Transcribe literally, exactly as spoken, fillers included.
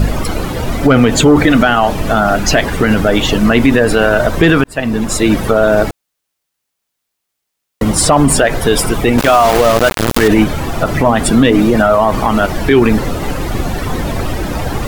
when we're talking about uh, tech for innovation, maybe there's a, a bit of a tendency for in some sectors to think, oh, well, that doesn't really apply to me. You know, I'm, I'm a building